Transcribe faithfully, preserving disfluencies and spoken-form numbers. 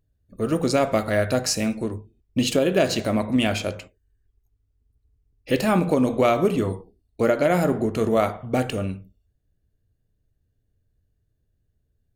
orikuza paka ya taxi enkuru nikitwara edakiika makumi ashatu. Heta ha mukono gwa buryo oragara ha ruguuto rwa Button.